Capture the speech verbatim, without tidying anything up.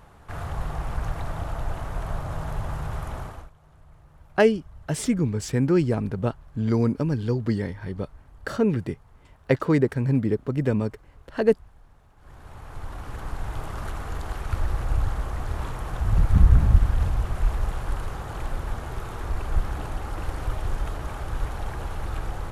ꯑꯩ ꯑꯁꯤꯒꯨꯝꯕ ꯁꯦꯟꯗꯣꯏ ꯌꯥꯝꯗꯕ ꯂꯣꯟ ꯑꯃ ꯂꯧꯕ ꯌꯥꯏ ꯍꯥꯏꯕ ꯈꯪꯂꯨꯗꯦ! ꯑꯩꯈꯣꯏꯗ ꯈꯪꯍꯟꯕꯤꯔꯛꯄꯒꯤꯗꯃꯛ ꯊꯥꯒꯠ